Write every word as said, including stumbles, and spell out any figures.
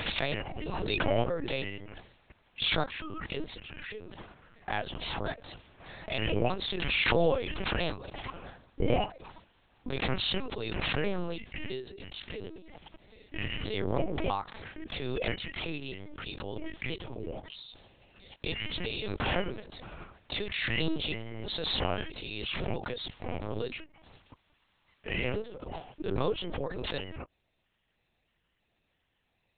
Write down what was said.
and coordinating structured institution as a threat, and it wants to destroy the family. Why? Because simply the family is its enemy. It is a roadblock to educating people in divorce. It is the impediment to changing society's focus on religion. And the most important thing